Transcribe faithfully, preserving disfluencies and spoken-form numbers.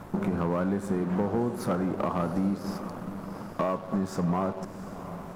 के हवाले से बहुत सारी अहादीस आपने समाअत